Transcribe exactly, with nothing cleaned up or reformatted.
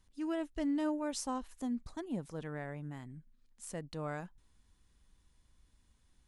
"You would have been no worse off than plenty of literary men," said Dora.